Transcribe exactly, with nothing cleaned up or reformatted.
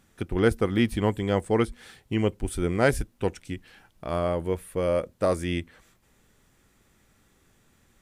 като Лестър, Лийдс и Нотингъм Форест имат по седемнайсет точки а, в а, тази